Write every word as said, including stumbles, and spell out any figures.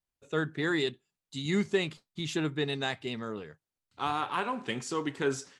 third period. Do you think he should have been in that game earlier? Uh, I don't think so, because